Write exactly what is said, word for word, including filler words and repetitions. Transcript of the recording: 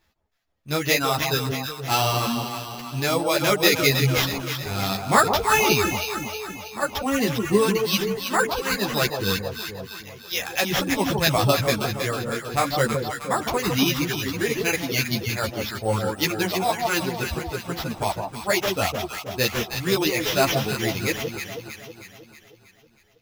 No Jane Austen. Um, no, uh, no Dickens. Uh, Mark Twain. Mark Twain is good. Even, Mark Twain is like the, yeah, I mean, some people complain about Huck Finn, or Tom Sawyer, but Mark Twain is easy to read. Read a Connecticut Yankee character corner. You know, there's all kinds of different, different and pop, great stuff that's really accessible reading. It's,